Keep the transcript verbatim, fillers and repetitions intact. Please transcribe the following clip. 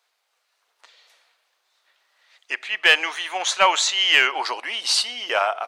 Et puis, ben, nous vivons cela aussi euh, aujourd'hui, ici, à,